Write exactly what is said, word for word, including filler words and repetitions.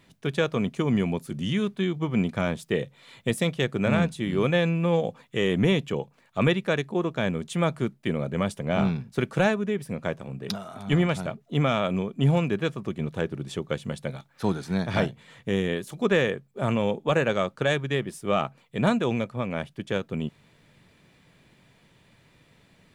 ヒットチャートに興味を持つ理由という部分に関して、えせんきゅうひゃくななじゅうよねんの、えー、名著アメリカレコード界の内幕っていうのが出ましたが、うん、それクライブ・デイビスが書いた本で読みました、はい、今あの日本で出た時のタイトルで紹介しましたが、そうですね、はい、えー、そこであの我らがクライブ・デイビスはえなんで音楽ファンがヒットチャートに